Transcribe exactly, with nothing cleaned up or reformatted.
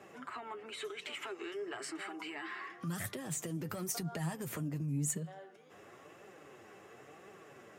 kommen und mich so richtig verwöhnen lassen von dir. Mach das, dann bekommst du Berge von Gemüse.